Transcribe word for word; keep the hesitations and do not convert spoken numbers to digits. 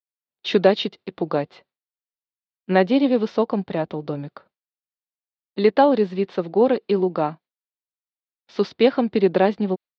чудачить и пугать. На дереве высоком прятал домик. Летал резвиться в горы и луга. С успехом передразнивал